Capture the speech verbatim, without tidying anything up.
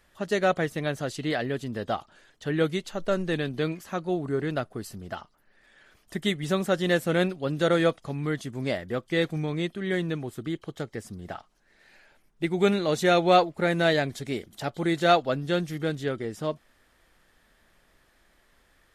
화재가 발생한 사실이 알려진 데다 전력이 차단되는 등 사고 우려를 낳고 있습니다. 특히 위성사진에서는 원자로 옆 건물 지붕에 몇 개의 구멍이 뚫려 있는 모습이 포착됐습니다. 미국은 러시아와 우크라이나 양측이 자포리자 원전 주변 지역에서